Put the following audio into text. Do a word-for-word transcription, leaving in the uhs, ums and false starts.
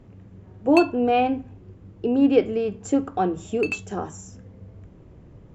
both men immediately took on huge tasks